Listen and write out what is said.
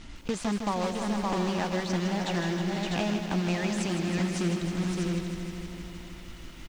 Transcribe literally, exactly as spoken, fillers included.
His son follows upon the others in their turn, and a merry scene ensued.